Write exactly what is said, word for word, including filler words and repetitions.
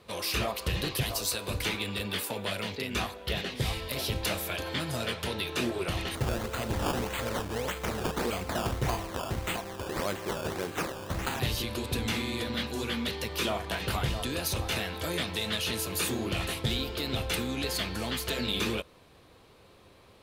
og slakte. Du trenger ikke å se bak ryggen din, du får bare rundt i nakken. Er ikke tøffel, men hører på de ordene. Jeg er ikke god til mye, men ordet mitt er klart jeg kan. Du er så pen, øynene dine skinner som sola, like naturlig som blomsteren i jorda.